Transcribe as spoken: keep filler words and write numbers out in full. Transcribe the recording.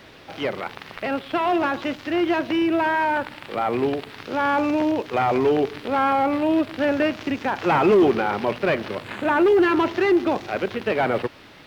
Tierra. El sol, las estrellas y la... La luz. La luz. La luz. La luz eléctrica. La luna, Mostrenko. La luna, Mostrenko. A ver si te ganas.